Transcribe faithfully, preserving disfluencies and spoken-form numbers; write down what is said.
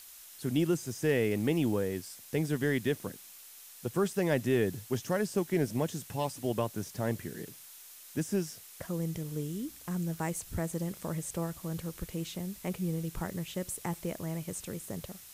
So needless to say, in many ways, things are very different. The first thing I did was try to soak in as much as possible about this time period. This is Kalinda Lee. I'm the Vice President for Historical Interpretation and Community Partnerships at the Atlanta History Center.